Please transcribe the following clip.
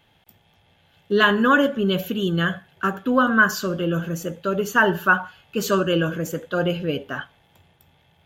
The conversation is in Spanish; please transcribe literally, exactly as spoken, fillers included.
La norepinefrina actúa más sobre los receptores alfa que sobre los receptores beta.